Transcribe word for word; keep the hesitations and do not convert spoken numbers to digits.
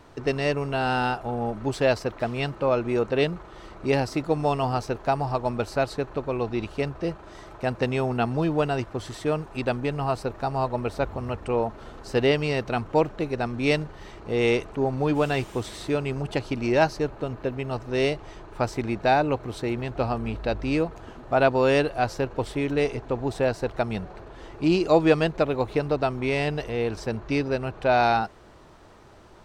Tener una uh, buses de acercamiento al biotren, y es así como nos acercamos a conversar, ¿cierto?, con los dirigentes que han tenido una muy buena disposición, y también nos acercamos a conversar con nuestro Ceremi de Transporte, que también eh, tuvo muy buena disposición y mucha agilidad, ¿cierto?, en términos de facilitar los procedimientos administrativos para poder hacer posible estos buses de acercamiento. Y obviamente recogiendo también el sentir de nuestra